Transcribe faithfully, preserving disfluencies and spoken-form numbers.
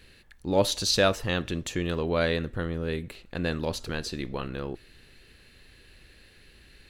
lost to Southampton two nil away in the Premier League, and then lost to Man City one nil.